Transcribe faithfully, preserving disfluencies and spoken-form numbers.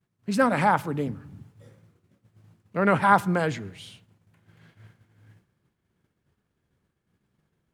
He's not a half redeemer. There are no half measures.